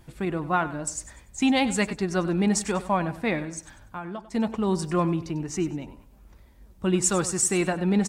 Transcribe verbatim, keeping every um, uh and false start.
Alfredo Vargas, senior executives of the Ministry of Foreign Affairs, are locked in a closed-door meeting this evening. Police sources say that the Ministry